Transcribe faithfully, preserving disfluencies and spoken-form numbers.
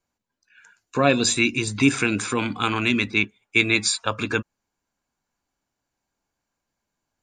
Privacy is different from anonymity in its applicability.